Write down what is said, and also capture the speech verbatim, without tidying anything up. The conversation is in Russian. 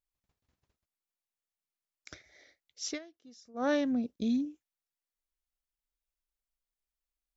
всякие слаймы и